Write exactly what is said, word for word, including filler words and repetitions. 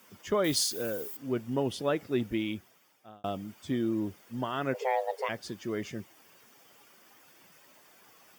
choice uh, would most likely be um, to monitor the tax situation